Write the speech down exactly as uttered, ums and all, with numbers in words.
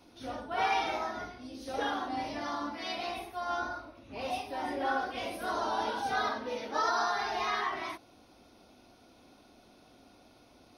Yo puedo y yo me lo merezco. Esto es lo que soy, yo me voy.